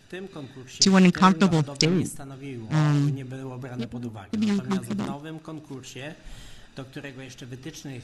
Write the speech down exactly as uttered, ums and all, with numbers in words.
to an uncomfortable state. Um, nie były brane pod uwagę. Natomiast w nowym konkursie, do którego jeszcze wytycznych